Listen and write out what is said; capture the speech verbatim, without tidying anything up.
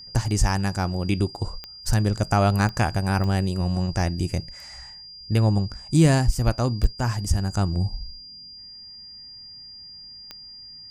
Tah di sana kamu didukuh sambil ketawa ngakak Kang Armani ngomong tadi kan. Dia ngomong, iya siapa tahu betah di sana kamu.